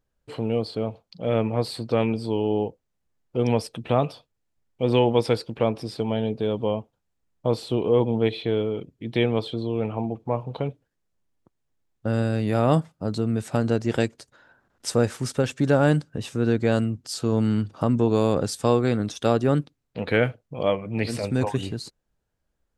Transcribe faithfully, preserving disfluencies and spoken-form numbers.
Von mir aus, ja. Ähm, hast du dann so irgendwas geplant? Also, was heißt geplant, das ist ja meine Idee, aber hast du irgendwelche Ideen, was wir so in Hamburg machen können? Äh, ja, also mir fallen da direkt zwei Fußballspiele ein. Ich würde gern zum Hamburger S V gehen ins Stadion, Okay, aber nicht wenn es Sankt möglich Pauli. ist.